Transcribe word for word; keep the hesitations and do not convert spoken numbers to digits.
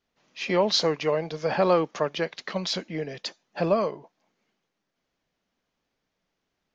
She also joined the Hello Project concert unit, Hello!